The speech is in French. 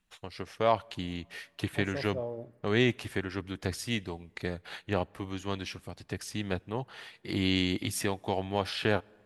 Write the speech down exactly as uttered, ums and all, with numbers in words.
son chauffeur qui, qui fait Un le job, chauffeur, ouais. oui, qui fait le job de taxi. Donc, euh, il y aura peu besoin de chauffeur de taxi maintenant. Et, et c'est encore moins cher